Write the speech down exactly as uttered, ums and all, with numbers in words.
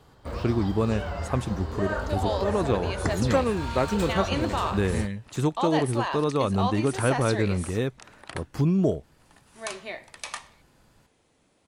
그리고 이번에 삼십육 퍼센트로 계속 떨어져 왔거든요. 숫자는 낮은 건 사실이에요. 네, 네, 지속적으로 계속 떨어져 왔는데 이걸 잘 봐야 되는 게 분모.